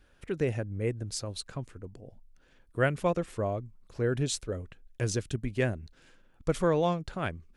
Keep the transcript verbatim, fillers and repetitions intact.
After they had made themselves comfortable, Grandfather Frog cleared his throat as if to begin, but for a long time